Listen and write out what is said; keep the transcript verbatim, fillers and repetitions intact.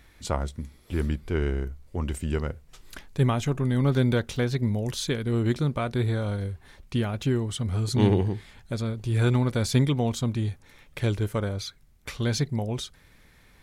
seksten bliver mit øh, runde fire-valg. Det er meget sjovt, du nævner den der Classic Malt-serie. Det var i virkeligheden bare det her uh, Diageo, som havde sådan mm-hmm. altså de havde nogle af deres single malts, som de kaldte for deres Classic Malts.